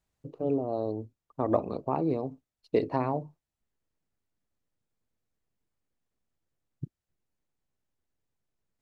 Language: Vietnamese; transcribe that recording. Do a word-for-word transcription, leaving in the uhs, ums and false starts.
Thế là hoạt động ở khóa gì không? Thể thao.